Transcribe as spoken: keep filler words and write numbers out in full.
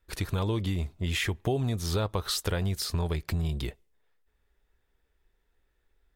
к технологии еще помнит запах страниц новой книги.